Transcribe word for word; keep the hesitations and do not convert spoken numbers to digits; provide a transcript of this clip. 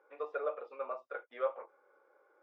ser la persona más atractiva porque